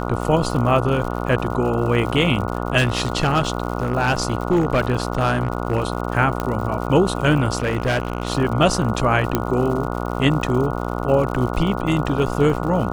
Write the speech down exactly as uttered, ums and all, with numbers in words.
the foster mother had to go away again, and she charged the lassie, who by this time was half grown up, most earnestly that she mustn't try to go into or to peep into the third room.